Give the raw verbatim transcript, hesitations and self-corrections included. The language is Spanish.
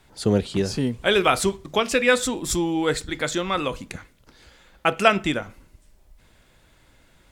Sumergida. Sí. Ahí les va. Su, ¿Cuál sería su, su explicación más lógica? Atlántida.